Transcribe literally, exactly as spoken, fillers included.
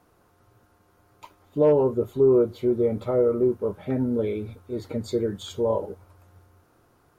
Flow of the fluid through the entire loop of Henle is considered slow.